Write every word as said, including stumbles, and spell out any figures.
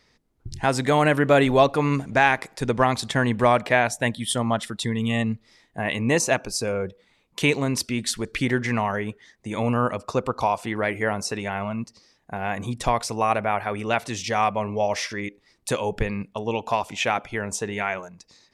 How's it going, everybody? Welcome back to the Bronx Attorney broadcast. Thank you so much for tuning in. Uh, in this episode, Caitlin speaks with Peter Gennari, the owner of Clipper Coffee right here on City Island. Uh, and he talks a lot about how he left his job on Wall Street to open a little coffee shop here on City Island.